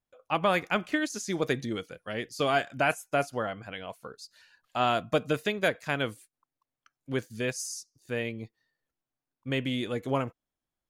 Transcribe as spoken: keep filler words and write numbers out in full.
I'm like, I'm curious to see what they do with it, right? So I that's that's where I'm heading off first. Uh, but the thing that kind of with this thing, maybe like what I'm